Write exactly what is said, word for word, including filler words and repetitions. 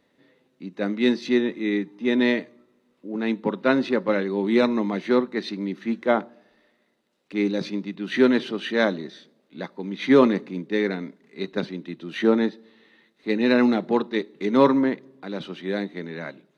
y también eh, tiene una importancia para el gobierno mayor que significa que las instituciones sociales, las comisiones que integran estas instituciones, generan un aporte enorme a la sociedad en general.